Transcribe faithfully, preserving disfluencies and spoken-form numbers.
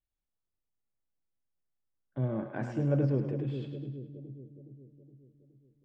Ah, acima das outras.